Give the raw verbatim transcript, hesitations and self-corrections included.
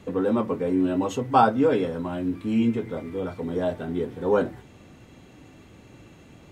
El problema porque hay un hermoso patio y además hay un quincho, todas las comodidades también, pero bueno.